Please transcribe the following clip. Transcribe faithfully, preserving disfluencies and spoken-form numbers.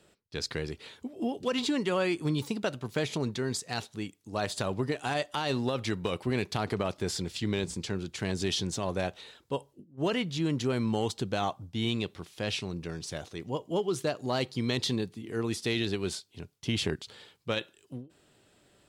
Just crazy. What did you enjoy when you think about the professional endurance athlete lifestyle? We're gonna, I, I loved your book. We're going to talk about this in a few minutes in terms of transitions and all that. But what did you enjoy most about being a professional endurance athlete? What what was that like? You mentioned at the early stages it was, you know, t-shirts. But